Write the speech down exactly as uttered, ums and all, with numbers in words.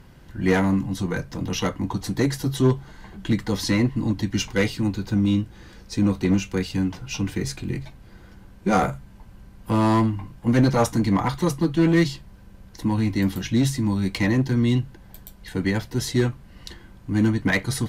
lernen und so weiter. Und da schreibt man kurz einen Text dazu, klickt auf Senden und die Besprechung und der Termin sind auch dementsprechend schon festgelegt. Ja, ähm, und wenn du das dann gemacht hast natürlich, jetzt mache ich in dem Fall Schließ, ich mache keinen Termin, ich verwerfe das hier. Und wenn du mit Microsoft